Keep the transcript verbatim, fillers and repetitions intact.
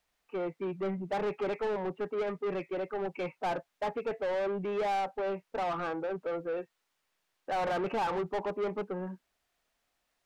que sí necesita, requiere como mucho tiempo y requiere como que estar casi que todo el día pues trabajando, entonces la verdad me quedaba muy poco tiempo, entonces